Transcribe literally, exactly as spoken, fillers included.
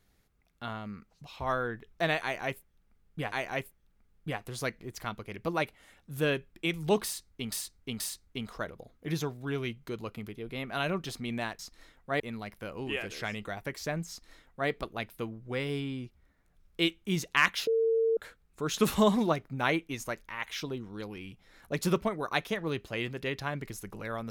um, hard. And I, I, I yeah, I, I, yeah, there's like, it's complicated, but like the, it looks inc- inc- incredible. It is a really good looking video game. And I don't just mean that, right, in like the, oh, yeah, the shiny is. graphics sense, right? But like the way it is actually, first of all, like night is like actually really, like to the point where I can't really play it in the daytime because the glare on the